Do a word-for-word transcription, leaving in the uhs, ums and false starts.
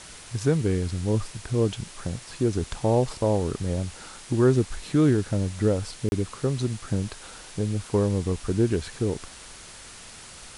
Azimbe is a most intelligent prince. He is a tall, stalwart man who wears a peculiar kind of dress made of crimson print in the form of a prodigious kilt.